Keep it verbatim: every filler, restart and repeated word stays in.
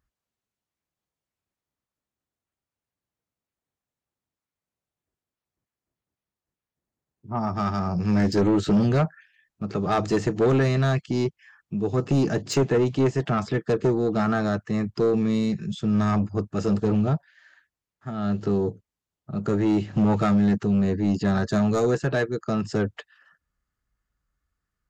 हाँ हाँ हाँ, मैं जरूर सुनूंगा। मतलब आप जैसे बोल रहे हैं ना कि बहुत ही अच्छे तरीके से ट्रांसलेट करके वो गाना गाते हैं, तो मैं सुनना बहुत पसंद करूंगा। हाँ, तो अ, कभी मौका मिले तो मैं भी जाना चाहूंगा वैसा टाइप का कंसर्ट।